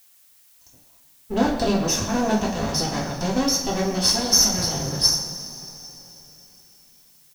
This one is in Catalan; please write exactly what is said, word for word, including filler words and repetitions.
Nou tribus foren atacades i derrotades i van deixar les seves armes.